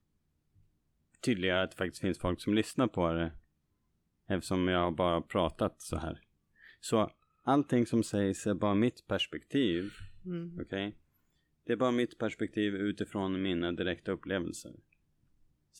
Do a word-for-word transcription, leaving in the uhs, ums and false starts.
tydligare att det faktiskt finns folk som lyssnar på det. Eftersom jag har bara pratat så här. Så allting som sägs är bara mitt perspektiv. Mm. Okej? Okay? Det är bara mitt perspektiv utifrån mina direkta upplevelser.